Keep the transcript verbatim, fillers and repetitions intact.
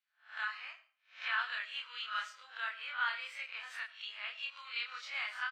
है, क्या गढ़ी हुई वस्तु गढ़ने वाले से कह सकती है कि तूने मुझे ऐसा